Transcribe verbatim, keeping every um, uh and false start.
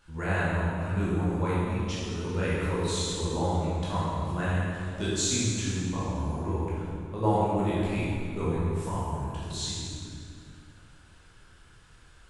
ran on a canoe on the white beach of the fillet close to a long tongue of land that seemed to run on a road, a long wooded cape going far into the sea.